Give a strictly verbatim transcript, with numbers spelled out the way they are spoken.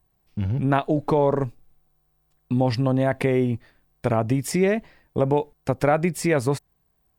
mm-hmm. na úkor možno nejakej tradície, lebo tá tradícia zostala